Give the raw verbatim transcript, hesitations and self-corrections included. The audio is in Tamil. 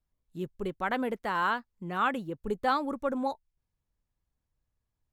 இப்படி படம் எடுத்தா நாடு எப்படித்தான் உருப்படுமோ?